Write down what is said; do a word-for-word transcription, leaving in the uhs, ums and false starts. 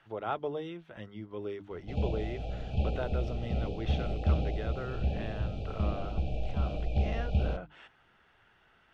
what I believe and you believe what you believe, but that doesn't mean that we shouldn't come together and uh, come together